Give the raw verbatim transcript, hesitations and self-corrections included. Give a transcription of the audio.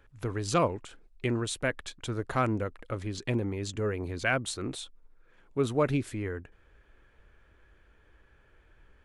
The result, in respect to the conduct of his enemies during his absence, was what he feared.